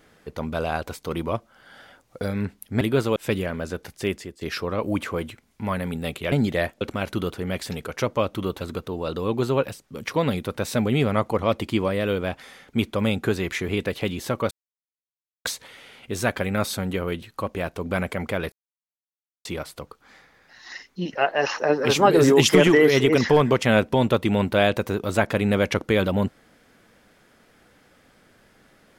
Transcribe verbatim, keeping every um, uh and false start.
beleállt a sztoriba, mert igazol fegyelmezett a cé cé cé sora úgy, hogy majdnem mindenki el. Ennyire már tudod, hogy megszűnik a csapat, tudod, házgatóval dolgozol, ez csak onnan jutott eszembe, hogy mi van akkor, ha Atti ki van jelölve, mit tudom én, középső hét egy hegyi szakasz, és Zakarin azt mondja, hogy kapjátok be, nekem kell egy sziasztok. Ez, ez, ez és, nagyon jó és kérdés. Tudjuk, egyébként és... pont, bocsánat, pont Ati mondta el, tehát a Zakarin neve csak példa mond.